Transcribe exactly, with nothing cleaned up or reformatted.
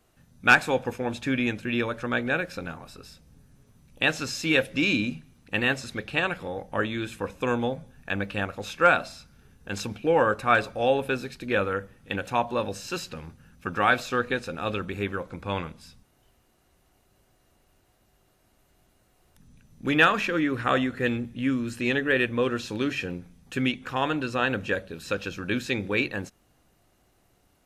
Maxwell performs two D and three D electromagnetics analysis. ANSYS C F D and ANSYS Mechanical are used for thermal and mechanical stress, and Simplorer ties all the physics together in a top-level system for drive circuits and other behavioral components. We now show you how you can use the integrated motor solution to meet common design objectives such as reducing weight and